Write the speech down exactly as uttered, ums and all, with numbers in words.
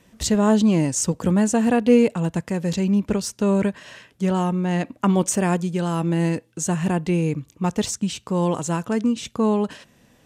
Převážně soukromé zahrady, ale také veřejný prostor. Děláme a moc rádi děláme zahrady mateřských škol a základních škol.